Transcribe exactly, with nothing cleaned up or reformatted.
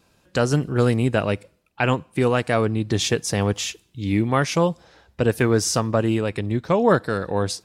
doesn't really need that. Like, I don't feel like I would need to shit sandwich you, Marshall, but if it was somebody like a new coworker or